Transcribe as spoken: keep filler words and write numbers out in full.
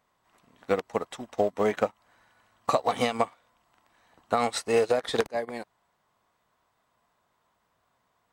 You got to put a two-pole breaker, cutler hammer downstairs. Actually, the guy ran